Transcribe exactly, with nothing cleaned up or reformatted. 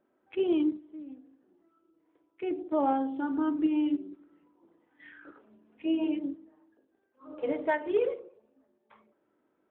quinze, que pasa, mami? ¿Qué? ¿Quieres salir?